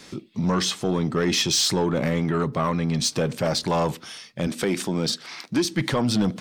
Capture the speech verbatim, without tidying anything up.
merciful and gracious, slow to anger, abounding in steadfast love and faithfulness. This becomes an important